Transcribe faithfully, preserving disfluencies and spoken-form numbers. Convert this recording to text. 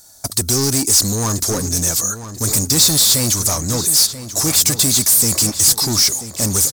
Adaptability is more important than ever. When conditions change without notice, quick strategic thinking is crucial. And with